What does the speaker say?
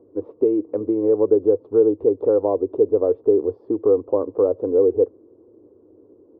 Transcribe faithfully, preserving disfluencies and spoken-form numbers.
the state, and being able to just really take care of all the kids of our state was super important for us and really hit